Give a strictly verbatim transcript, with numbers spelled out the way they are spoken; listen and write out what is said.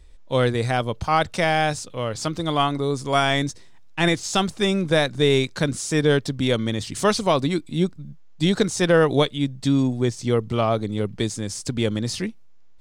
or they have a podcast or something along those lines, and it's something that they consider to be a ministry. First of all, do you you do you consider what you do with your blog and your business to be a ministry?